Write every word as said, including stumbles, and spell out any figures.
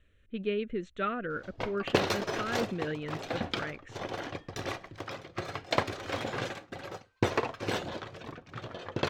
He gave his daughter a portion of five millions of francs.